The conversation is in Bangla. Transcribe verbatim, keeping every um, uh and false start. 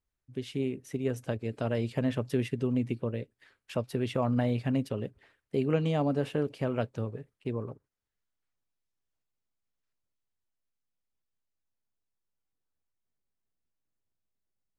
বেশি সিরিয়াস থাকে, তারা এখানে সবচেয়ে বেশি দুর্নীতি করে, সবচেয়ে বেশি অন্যায় এখানেই চলে। তো এগুলো নিয়ে আমাদের আসলে খেয়াল রাখতে হবে, কি বলো?